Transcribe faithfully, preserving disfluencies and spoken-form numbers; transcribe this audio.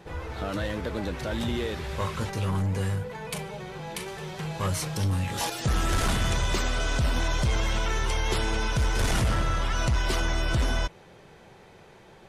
ஆனா என்கிட்ட கொஞ்சம் தள்ளியே இரு. பக்கத்துல வந்த பசுமாயிடும்.